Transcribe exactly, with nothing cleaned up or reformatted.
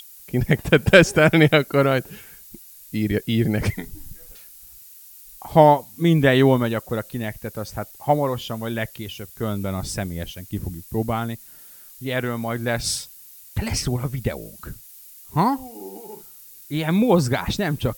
kinek te tesztelni akar rajt, írja, ír nekünk. Ha minden jól megy, akkor a Kinectet azt hát hamarosan vagy legkésőbb Kölnben azt személyesen ki fogjuk próbálni. Ugye erről majd lesz, lesz róla videónk. Ha? Ilyen mozgás, nem csak